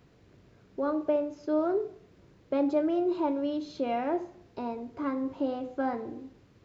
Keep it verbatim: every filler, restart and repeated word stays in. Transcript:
Wong Peng Soon Benjamin Henry Sheares and Tan Paey Fern